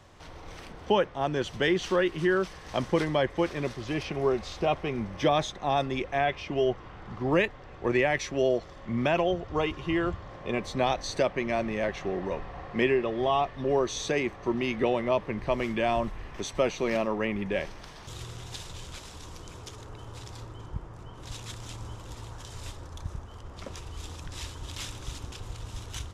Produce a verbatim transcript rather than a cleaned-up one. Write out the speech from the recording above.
foot on this base right here. I'm putting my foot in a position where it's stepping just on the actual grit or the actual metal right here, and it's not stepping on the actual rope. Made it a lot more safe for me going up and coming down, especially on a rainy day.